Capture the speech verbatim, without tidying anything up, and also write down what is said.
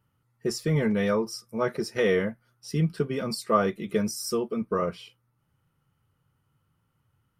His fingernails, like his hair, seemed to be on strike against soap and brush.